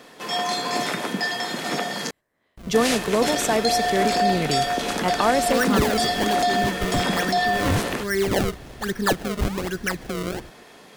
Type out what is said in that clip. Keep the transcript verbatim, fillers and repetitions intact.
Join a global cybersecurity community at R S A Conference. And the connection to be made with my team.